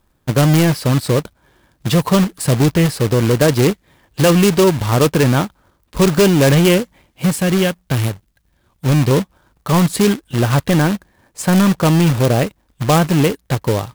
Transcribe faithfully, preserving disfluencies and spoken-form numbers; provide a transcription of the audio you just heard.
ᱱᱟᱜᱟᱢᱤᱭᱟᱹ ᱥᱚᱝᱥᱚᱫ ᱡᱚᱠᱷᱚᱱ ᱥᱟᱹᱵᱩᱫᱽᱮ ᱥᱚᱫᱚᱨ ᱞᱮᱫᱟ ᱡᱮ ᱞᱟᱣᱞᱤ ᱫᱚ ᱵᱷᱟᱨᱚᱛ ᱨᱮᱱᱟᱜ ᱯᱷᱩᱨᱜᱟᱹᱞ ᱞᱟᱹᱲᱦᱟᱹᱭᱮ ᱦᱮᱸᱥᱟᱹᱨᱤᱭᱟᱫ ᱛᱟᱦᱮᱸᱫ, ᱩᱱᱫᱚ ᱠᱟᱣᱩᱱᱥᱤᱞ ᱞᱟᱦᱟᱛᱮᱱᱟᱜ ᱥᱟᱱᱟᱢ ᱠᱟᱹᱢᱤ ᱦᱚᱨᱟᱭ ᱵᱟᱫ ᱞᱮᱫ ᱛᱟᱠᱚᱣᱟ ᱾